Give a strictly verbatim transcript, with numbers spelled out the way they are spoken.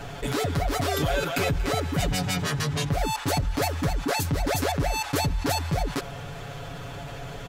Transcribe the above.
Twerk it.